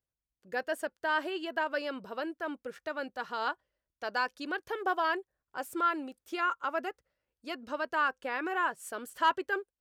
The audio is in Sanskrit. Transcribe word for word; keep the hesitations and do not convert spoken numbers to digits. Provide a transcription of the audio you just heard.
गतसप्ताहे यदा वयं भवन्तं पृष्टवन्तः तदा किमर्थं भवान् अस्मान् मिथ्या अवदत् यत् भवता क्यामेरा संस्थापितम्?